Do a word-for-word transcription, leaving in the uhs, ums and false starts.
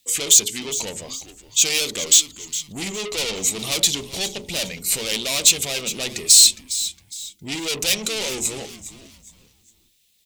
Flow state we will cover. So here it goes. We will go over on how to do proper planning for a large environment like this. We will then go over